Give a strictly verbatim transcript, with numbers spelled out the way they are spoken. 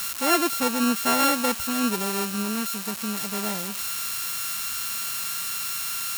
There are the children who started their perambulators and the nurses looking the other way.